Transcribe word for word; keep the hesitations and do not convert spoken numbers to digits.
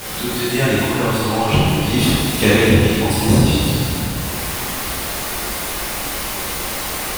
d'obtenir les couleurs orange vifs qu'avec les pigments spécifiques.